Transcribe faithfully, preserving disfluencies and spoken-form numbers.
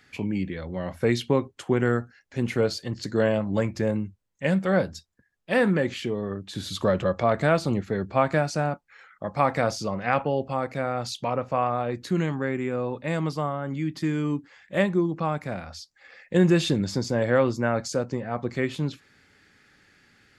social media. We're on Facebook, Twitter, Pinterest, Instagram, LinkedIn, and Threads. And make sure to subscribe to our podcast on your favorite podcast app. Our podcast is on Apple Podcasts, Spotify, TuneIn Radio, Amazon, YouTube, and Google Podcasts. In addition, the Cincinnati Herald is now accepting applications